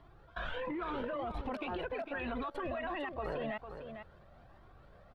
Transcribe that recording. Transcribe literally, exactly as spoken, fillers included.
Los dos, porque quiero que los dos son buenos en la cocina.